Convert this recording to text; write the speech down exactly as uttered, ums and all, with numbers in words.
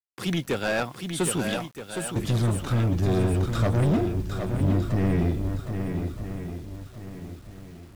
Prix littéraire, prix littéraire, se souvient, se souvient. Ils sont en train de travailler, travailler.